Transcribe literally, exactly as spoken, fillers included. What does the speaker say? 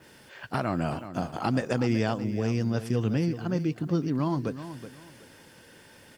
I don't know. I, don't know. Uh, I, may, I may be out way in left field, and maybe I may be completely wrong, but